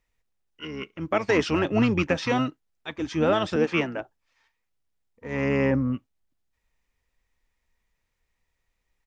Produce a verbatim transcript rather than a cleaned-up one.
eh, en parte es una, una invitación a que el ciudadano se defienda. Eh,